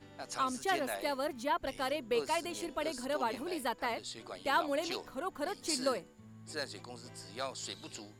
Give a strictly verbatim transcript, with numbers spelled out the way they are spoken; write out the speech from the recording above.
आमच्या रस्त्यावर ज्या प्रकारे बेकायदेशीरपणे घरं वाढवली जात आहेत त्यामुळे मी खरोखरच चिडलोय.